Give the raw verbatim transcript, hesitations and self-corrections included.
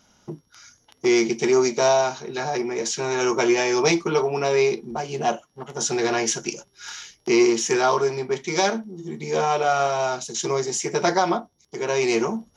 eh, que estaría ubicada en las inmediaciones de la localidad de Domeico, en la comuna de Vallenar, una plantación de cannabis sativa. Eh, se da orden de investigar, dirigida a la sección novecientos siete Atacama, de Carabineros,